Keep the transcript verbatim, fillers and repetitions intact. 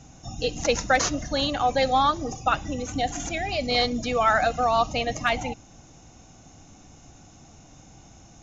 It stays fresh and clean all day long. We spot clean as necessary and then do our overall sanitizing.